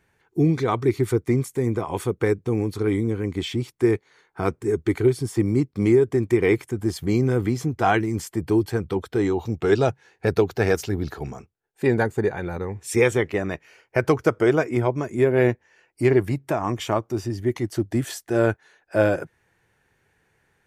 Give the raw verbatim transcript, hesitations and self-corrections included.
Unglaubliche Verdienste in der Aufarbeitung unserer jüngeren Geschichte hat, begrüßen Sie mit mir den Direktor des Wiener Wiesenthal-Instituts, Herrn Doktor Jochen Böhler. Herr Doktor, herzlich willkommen. Vielen Dank für die Einladung. Sehr, sehr gerne. Herr Doktor Böhler, ich habe mir Ihre, Ihre Vita angeschaut, das ist wirklich zutiefst äh,